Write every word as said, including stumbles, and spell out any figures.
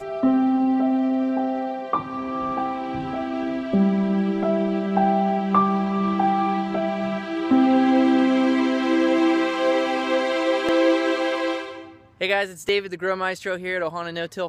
Hey guys, it's David the Grow Maestro here at Ohana No-Till